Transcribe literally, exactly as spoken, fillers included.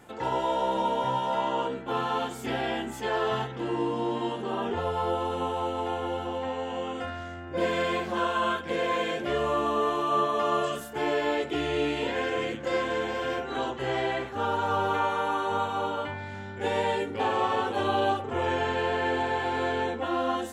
con paciencia tu dolor. Deja que Dios te guíe y te proteja en cada